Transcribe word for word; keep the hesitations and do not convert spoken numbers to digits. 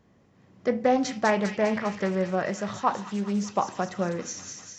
The bench by the bank of the river is a hot viewing spot for tourists.